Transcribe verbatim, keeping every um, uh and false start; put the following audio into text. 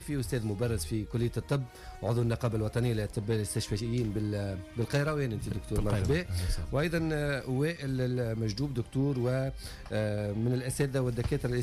في أستاذ مبرز في كلية الطب، عضو النقابة الوطنية للأطباء الاستشفائيين بالقيروان. أنت دكتور مرحبا. وأيضا وائل المجدوب دكتور ومن الأساتذة والدكاترة